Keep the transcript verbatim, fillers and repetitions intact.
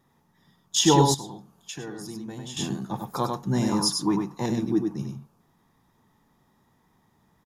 She also chairs the invention of cotton nails with Ellie Whitney.